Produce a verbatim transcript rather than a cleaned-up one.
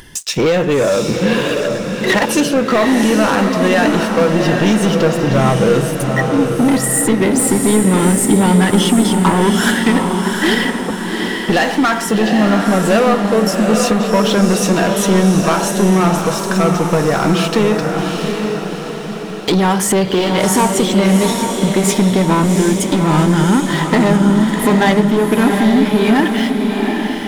Serien. Herzlich willkommen, liebe Andrea. Ich freue mich riesig, dass du da bist. Merci, merci vielmals, Ivana. Ich mich auch. Vielleicht magst du dich mal noch mal selber kurz ein bisschen vorstellen, ein bisschen erzählen, was du machst, was gerade so bei dir ansteht. Ja, sehr gerne. Es hat sich nämlich ein bisschen gewandelt, Ivana, ähm, von meiner Biografie her.